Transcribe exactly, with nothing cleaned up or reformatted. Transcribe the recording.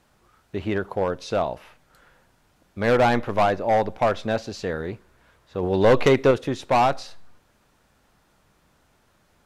the heater core itself. Meradyne provides all the parts necessary. So we'll locate those two spots.